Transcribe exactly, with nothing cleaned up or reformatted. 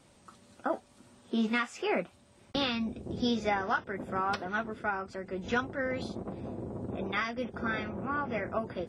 Oh, he's not scared. And he's a leopard frog, and leopard frogs are good jumpers and not good climbers. Well, they're okay